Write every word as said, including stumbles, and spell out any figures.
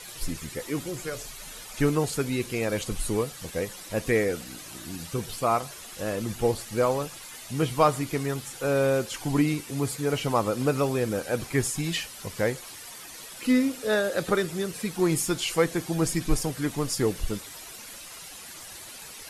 específica. Eu confesso que eu não sabia quem era esta pessoa, ok? Até tropeçar uh, num post dela, mas basicamente uh, descobri uma senhora chamada Madalena Abcacis, ok? Que uh, aparentemente ficou insatisfeita com uma situação que lhe aconteceu. Portanto,